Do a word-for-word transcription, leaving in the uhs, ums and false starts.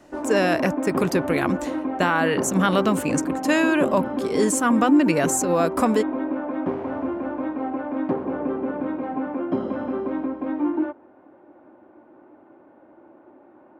ett kulturprogram där, som handlade om finsk kultur, och i samband med det så kom vi...